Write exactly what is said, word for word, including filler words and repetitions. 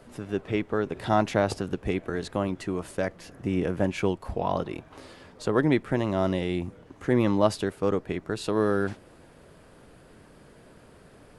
of the paper, the contrast of the paper is going to affect the eventual quality. So we're going to be printing on a premium luster photo paper, so we're